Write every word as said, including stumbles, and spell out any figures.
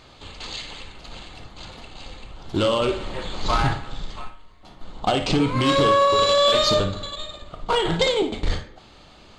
Lol. I killed Mika by accident.